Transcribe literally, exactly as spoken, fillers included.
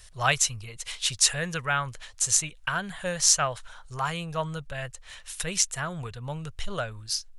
Lighting it, she turned around to see Anne herself lying on the bed, face downward among the pillows.